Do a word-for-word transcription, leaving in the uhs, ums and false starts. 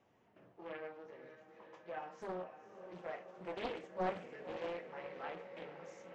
wherever there is. Yeah, so it's like the day is gone is the day my life ends.